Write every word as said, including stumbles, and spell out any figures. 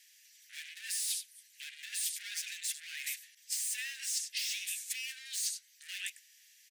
And this, and this president's wife says she feels like